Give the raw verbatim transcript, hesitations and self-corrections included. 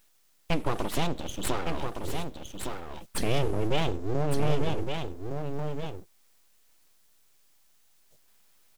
En cuatrocientos usado. En cuatrocientos usado. Sí, muy bien, muy, muy bien, bien, muy, muy bien.